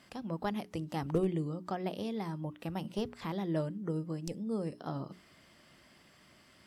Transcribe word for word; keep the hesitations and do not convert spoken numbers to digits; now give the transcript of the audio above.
Các mối quan hệ tình cảm đôi lứa có lẽ là một cái mảnh ghép khá là lớn đối với những người ở